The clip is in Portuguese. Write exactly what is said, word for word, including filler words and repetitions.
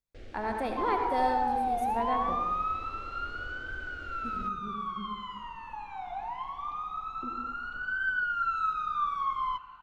Anota aí. Não é tão difícil, vai dar bom.